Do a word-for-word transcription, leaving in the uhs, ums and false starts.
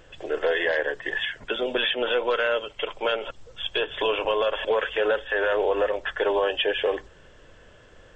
Bizim bilişimize göre Türkmen spes службалар, orkeler seven, onların fikri boyunca şol